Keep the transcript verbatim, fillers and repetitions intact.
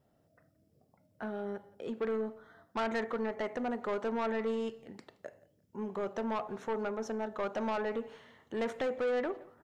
ఇప్పుడు మాట్లాడుకున్నట్టయితే మనకు Gautam already Gautam four members ఉన్నారు. గౌతమ్ ఆల్రెడీ లెఫ్ట్ అయిపోయాడు.